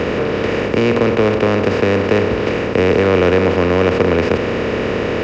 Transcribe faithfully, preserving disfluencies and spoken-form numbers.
y con todo este antecedente eh, evaluaremos o no la formalización.